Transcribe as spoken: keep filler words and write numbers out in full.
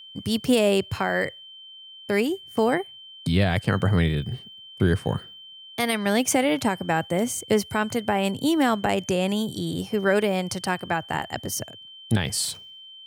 B P A part three, four? Yeah, I can't remember how many did. Three or four. And I'm really excited to talk about this. It was prompted by an email by Danny E., who wrote in to talk about that episode. Nice.